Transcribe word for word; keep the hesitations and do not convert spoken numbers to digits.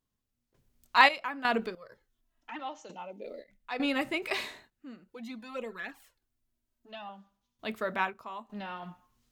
I, I'm not a booer. I'm also not a booer. I mean, I think... Hmm, would you boo at a ref? No. Like for a bad call? No.